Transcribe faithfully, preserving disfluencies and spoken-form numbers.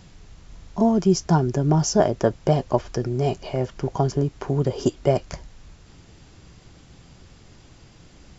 all this time the muscles at the back of the neck have to constantly pull the head back